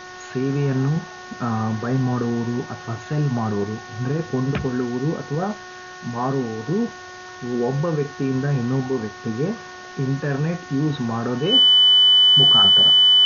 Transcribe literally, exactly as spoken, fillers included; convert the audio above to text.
ಸೇವೆಯನ್ನು ಬೈ ಮಾಡುವುದು ಅಥವಾ ಸೆಲ್ ಮಾಡುವುದು ಅಂದರೆ ಕೊಂಡುಕೊಳ್ಳುವುದು ಅಥವಾ ಮಾರುವುದು ಒಬ್ಬ ವ್ಯಕ್ತಿಯಿಂದ ಇನ್ನೊಬ್ಬ ವ್ಯಕ್ತಿಗೆ ಇಂಟರ್ನೆಟ್ ಯೂಸ್ ಮಾಡೋದೇ ಮುಖಾಂತರ.